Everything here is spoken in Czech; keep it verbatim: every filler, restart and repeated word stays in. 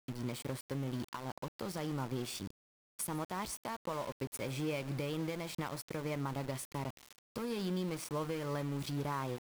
než roztomilý, ale o to zajímavější. Samotářská poloopice žije kde jinde než na ostrově Madagaskar. To je jinými slovy lemuří ráj.